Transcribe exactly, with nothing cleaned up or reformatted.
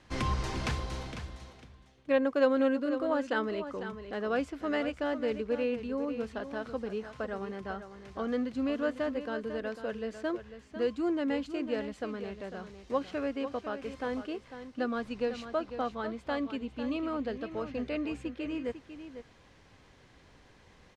ګرانو قدمونو لیدونکو السلام علیکم. دا د وایس اف امریکا د ډیو ریډیو یو ساته خبري خبرونه ده او نن د جمعې ورځ د کال دوه زره څوارلس د جون د میاشتې دیارلسمه نیټه ده. وخت شوی دی په پاکستان کې د مازیګر شپږ، په افغانستان کې د پینې مې او دلته په واشنگټن ډي سي کې دی